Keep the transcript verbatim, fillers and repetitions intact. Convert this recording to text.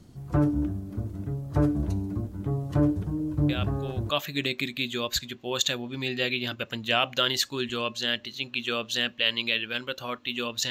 आपको काफ़ी गुड एक्र की जॉब्स की जो पोस्ट है वो भी मिल जाएगी। यहाँ पे पंजाब दानी स्कूल जॉब्स हैं, टीचिंग की जॉब्स हैं, planning and development authority jobs हैं।